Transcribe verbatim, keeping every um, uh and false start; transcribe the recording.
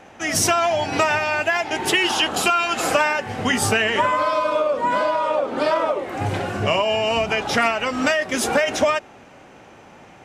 So mad and the t-shirt so sad, we say no, no, no. Oh, they try to make us pay twice.